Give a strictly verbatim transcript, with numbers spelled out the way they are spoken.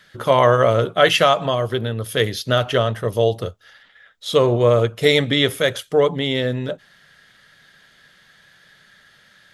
car. Uh, I shot Marvin in the face, not John Travolta. So uh, K and B Effects brought me in